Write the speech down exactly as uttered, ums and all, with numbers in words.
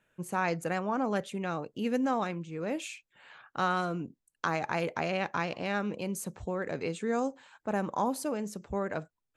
sides. And I want to let you know, even though I'm Jewish, um, I, I, I, I am in support of Israel, but I'm also in support of